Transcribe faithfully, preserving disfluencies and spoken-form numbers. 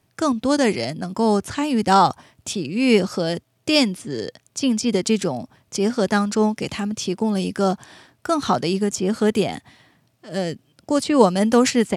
更多的人能够参与到体育和电子竞技的这种结合当中，给他们提供了一个更好的一个结合点。呃，过去我们都是在